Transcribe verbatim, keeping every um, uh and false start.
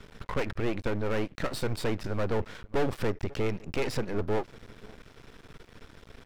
quick break down the right, cuts inside to the middle, ball fed to Kent, gets into the box.